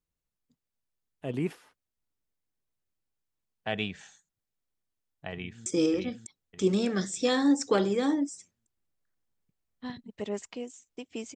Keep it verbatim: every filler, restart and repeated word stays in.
Alif. Arif. Arif. Ser. Arif. Tiene demasiadas cualidades. Ay, pero es que es difícil